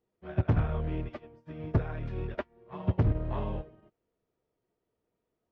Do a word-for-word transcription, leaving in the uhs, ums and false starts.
How many M Cs I eat up? Oh, oh.